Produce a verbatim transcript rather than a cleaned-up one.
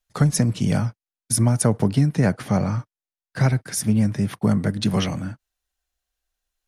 Końcem kija zmacał pogięty jak fala kark zwiniętej w kłębek dziwożony.